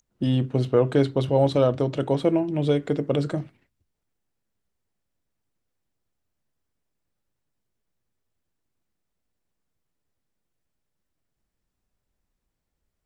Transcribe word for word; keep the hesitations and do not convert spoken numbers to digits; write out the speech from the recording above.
Y pues espero que después podamos hablar de otra cosa, ¿no? No sé qué te parezca.